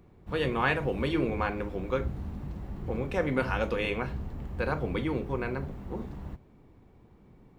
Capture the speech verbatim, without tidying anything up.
เพราะอย่างน้อยถ้าผมไม่ยุ่งกับมันผมก็ผมก็แค่มีปัญหากับตัวเองนะแต่ถ้าผมไปยุ่งพวกนั้นนะ